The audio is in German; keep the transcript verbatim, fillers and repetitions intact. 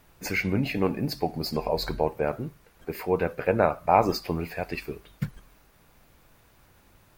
Zwischen München und Innsbruck müssen noch ausgebaut werden, bevor der Brenner-Basistunnel fertig wird.